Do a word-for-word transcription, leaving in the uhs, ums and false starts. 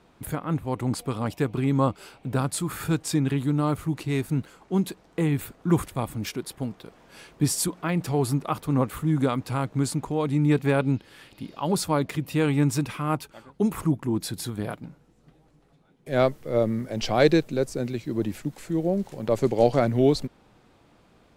Verantwortungsbereich der Bremer, dazu vierzehn Regionalflughäfen und elf Luftwaffenstützpunkte. Bis zu eintausendachthundert Flüge am Tag müssen koordiniert werden. Die Auswahlkriterien sind hart, um Fluglotse zu werden. Er ähm, entscheidet letztendlich über die Flugführung und dafür braucht er ein hohes